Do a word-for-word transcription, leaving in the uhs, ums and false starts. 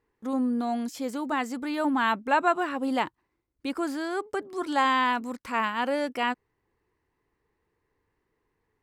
Room नं. सेजौ बाजिब्रै आव माब्लाबाबो हाबहैला। बेखौ जोबोद बुरला बुरथा आरो गा